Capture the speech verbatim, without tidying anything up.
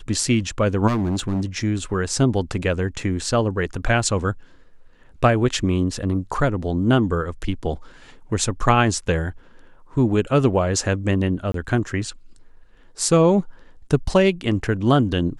besieged by the Romans when the Jews were assembled together to celebrate the Passover, by which means an incredible number of people were surprised there who would otherwise have been in other countries. So the plague entered London